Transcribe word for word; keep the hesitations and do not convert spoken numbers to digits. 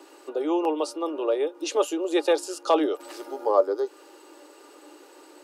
yoğun olmasından dolayı içme suyumuz yetersiz kalıyor. Bizim bu mahallede